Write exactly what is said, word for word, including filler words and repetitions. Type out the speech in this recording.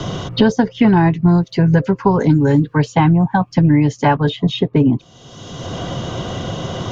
Joseph Cunard moved to Liverpool, England, where Samuel helped him re-establish his shipping industry.